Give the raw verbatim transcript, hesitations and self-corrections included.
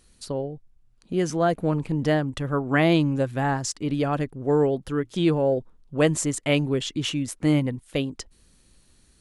soul. He is like one condemned to harangue the vast, idiotic world through a keyhole, whence his anguish issues thin and faint.